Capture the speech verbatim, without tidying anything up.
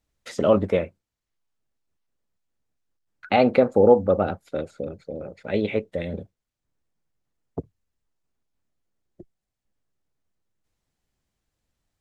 في الاول بتاعي، ايا كان في اوروبا بقى، في في في, في اي حته يعني.